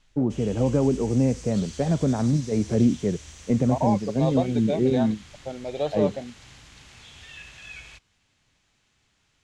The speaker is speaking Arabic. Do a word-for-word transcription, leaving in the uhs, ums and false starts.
كده اللي هو جو الاغنيه الكامل، فاحنا كنا عاملين زي فريق كده، انت مثلا اللي اه كنا بتغني وانا باند اللي كامل ايه. يعني، كان المدرسة ايوه. كان